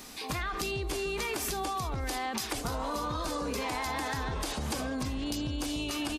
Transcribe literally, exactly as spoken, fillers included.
Happy birthday, Sorab. Oh yeah.